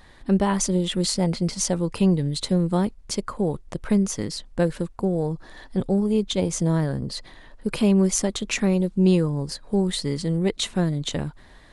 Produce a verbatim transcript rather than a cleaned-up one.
Ambassadors were sent into several kingdoms to invite to court the princes, both of Gaul and all the adjacent islands, who came with such a train of mules, horses, and rich furniture